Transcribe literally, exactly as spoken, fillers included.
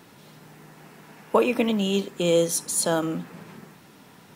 What you're going to need is some